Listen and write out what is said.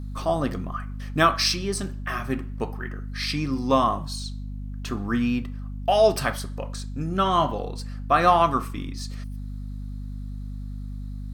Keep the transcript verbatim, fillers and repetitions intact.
colleague of mine. Now, she is an avid book reader. She loves to read all types of books, novels, biographies,